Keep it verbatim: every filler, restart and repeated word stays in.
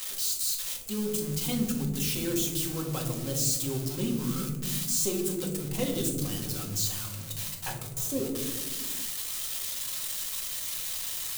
Ill content with the share secured by the less skilled laborer, say that the competitive plan's unsound. Act four.